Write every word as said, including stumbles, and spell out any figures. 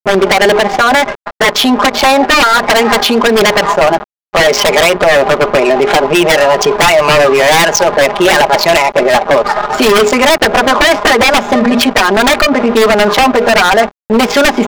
puoi invitare le persone da cinquecento a trentacinquemila persone. Poi il segreto è proprio quello, di far vivere la città in modo diverso per chi ha la passione anche della corsa. Sì, il segreto è proprio questo ed è la semplicità, non è competitivo, non c'è un pettorale, nessuno si